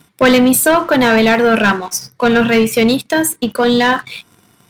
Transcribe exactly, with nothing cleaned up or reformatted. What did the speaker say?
Polemizó con Abelardo Ramos, con los revisionistas y con la